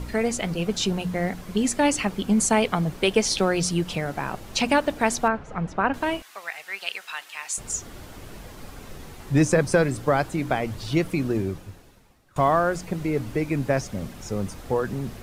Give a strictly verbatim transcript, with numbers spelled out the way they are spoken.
Curtis and David Shoemaker. These guys have the insight on the biggest stories you care about. Check out The Press Box on Spotify or wherever you get your podcasts. This episode is brought to you by Jiffy Lube. Cars can be a big investment, so it's important